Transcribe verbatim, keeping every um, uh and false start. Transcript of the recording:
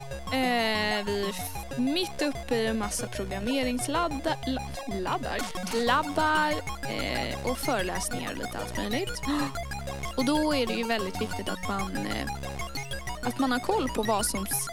Eh, vi är mitt uppe i en massa programmeringsladdar, laddar, labbar eh, och föreläsningar och lite allt möjligt. Och då är det ju väldigt viktigt att man, eh, att man har koll på vad som